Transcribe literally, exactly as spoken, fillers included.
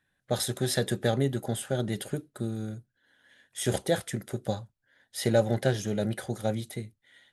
Parce que ça te permet de construire des trucs que sur terre tu ne peux pas. C'est l'avantage de la microgravité.